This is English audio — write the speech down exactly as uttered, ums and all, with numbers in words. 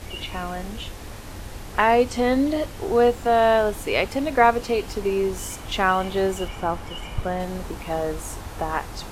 the challenge. I tend with, uh, let's see, I tend to gravitate to these challenges of self-discipline because that